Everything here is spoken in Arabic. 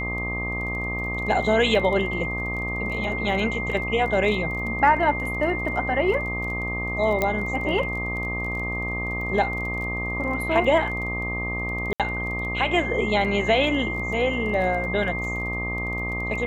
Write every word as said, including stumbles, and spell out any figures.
لا طريه بقول لك. يعني يعني انت بتاكليها طريه. بعد ما بتستوي بتبقى طريه. اه بعد ما تستوي. باتيه. لا كرواسون. حاجه لا حاجه ز- يعني زي ال... زي الدوناتس. شكلك